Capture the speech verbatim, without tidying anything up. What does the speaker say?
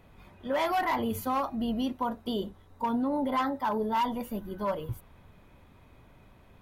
Luego realizó "Vivir por ti", con un gran caudal de seguidores.